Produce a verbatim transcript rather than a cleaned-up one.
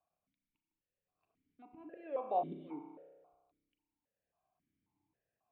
Papa bi robɔ bɔɔlo.